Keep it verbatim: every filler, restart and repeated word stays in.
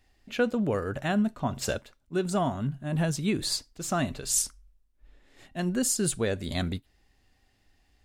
The word and the concept lives on and has use to scientists. And this is where the ambiguity